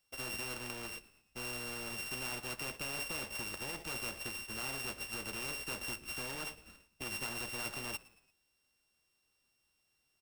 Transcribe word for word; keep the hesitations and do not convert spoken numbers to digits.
governo uh, financiado até peça, é preciso roupas, é preciso cenários, é preciso adereços, é preciso pessoas, e estamos a falar com uma